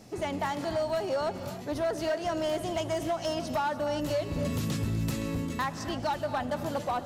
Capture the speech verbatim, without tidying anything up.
Entangle over here, which was really amazing. Like there's no age bar doing it. Actually got a wonderful opportunity.